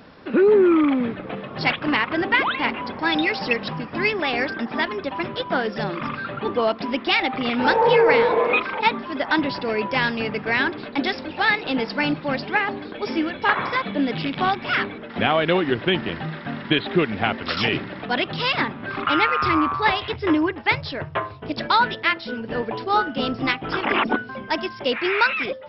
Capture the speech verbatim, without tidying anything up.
Check the map in the backpack to plan your search through three layers and seven different ecozones. We'll go up to the canopy and monkey around. Head for the understory down near the ground, and just for fun, in this rainforest raft, we'll see what pops up in the treefall gap. Now I know what you're thinking. This couldn't happen to me. But it can. And every time you play, it's a new adventure. Catch all the action with over twelve games and activities, like Escaping Monkey,